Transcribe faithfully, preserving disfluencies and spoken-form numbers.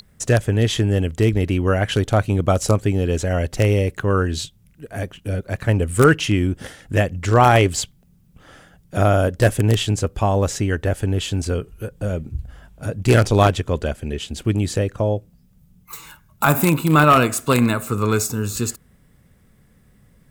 definition then of dignity, we're actually talking about something that is aretaic, or is a, a kind of virtue that drives uh, definitions of policy or definitions of uh, uh, deontological definitions. Wouldn't you say, Cole? I think you might ought to explain that for the listeners. Just